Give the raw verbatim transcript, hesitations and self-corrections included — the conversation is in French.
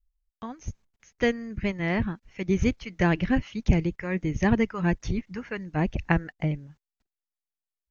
Hans Steinbrenner fait des études d'art graphique à l'école des arts décoratifs d'Offenbach am Main.